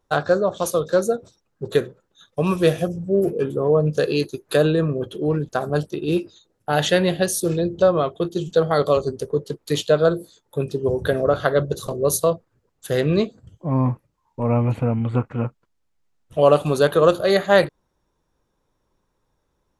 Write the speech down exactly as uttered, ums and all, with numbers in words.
كذا وحصل كذا وكده. هم بيحبوا اللي هو انت ايه تتكلم وتقول انت عملت ايه، عشان يحسوا ان انت ما كنتش بتعمل حاجة غلط، انت كنت بتشتغل، كنت ب- كان وراك حاجات بتخلصها. فاهمني؟ اه، ورا مثلا مذاكرة. وراك مذاكرة، وراك اي حاجة.